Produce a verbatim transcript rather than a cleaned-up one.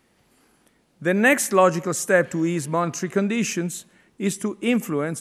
The next logical step to ease monetary conditions is to influence